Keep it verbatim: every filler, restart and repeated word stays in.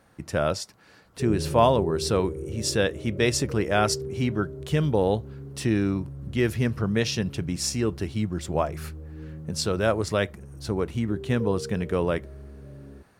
test to his followers. So he said he basically asked Heber Kimball to give him permission to be sealed to Heber's wife. And so that was like, so what Heber Kimball is going to go like,